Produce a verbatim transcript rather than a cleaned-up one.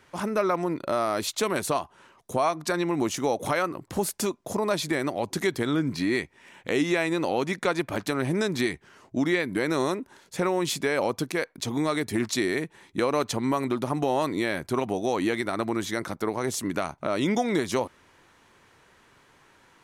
한 달 남은 어, 시점에서 과학자님을 모시고 과연 포스트 코로나 시대에는 어떻게 될는지, 에이아이는 어디까지 발전을 했는지, 우리의 뇌는 새로운 시대에 어떻게 적응하게 될지 여러 전망들도 한번 예, 들어보고 이야기 나눠보는 시간 갖도록 하겠습니다. 아, 인공뇌죠.